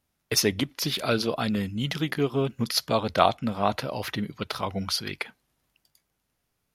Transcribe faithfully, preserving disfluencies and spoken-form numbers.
Es ergibt sich also eine niedrigere nutzbare Datenrate auf dem Übertragungsweg.